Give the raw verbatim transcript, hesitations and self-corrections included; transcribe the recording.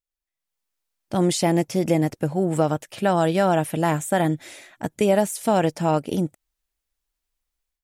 De känner tydligen ett behov av att klargöra för läsaren att deras företag inte